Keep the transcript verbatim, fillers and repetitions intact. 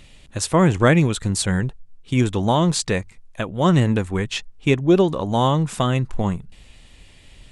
As far as writing was concerned, he used a long stick, at one end of which he had whittled a long, fine point.